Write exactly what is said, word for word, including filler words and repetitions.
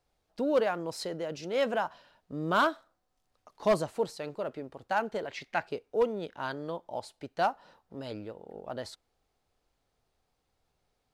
hanno sede a Ginevra, ma cosa forse ancora più importante è la città che ogni anno ospita, o meglio adesso